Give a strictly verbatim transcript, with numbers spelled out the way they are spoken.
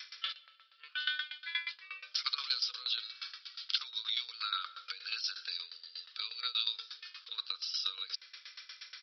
Godovliac rođen drugog juna pedeset. u Beogradu, otac Aleksandar